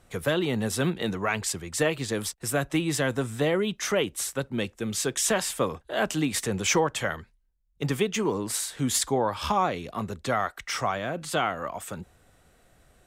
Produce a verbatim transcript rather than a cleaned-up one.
Machiavellianism in the ranks of executives is that these are the very traits that make them successful, at least in the short term. Individuals who score high on the dark triads are often